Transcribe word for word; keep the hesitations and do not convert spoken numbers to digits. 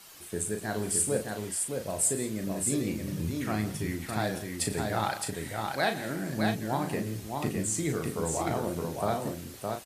is that Natalie slipped, Natalie slipped while sitting in Medina and trying to tie to, to the yacht. To the yacht. Wagner and Wagner Walken didn't see her for a while, for a while, and thought.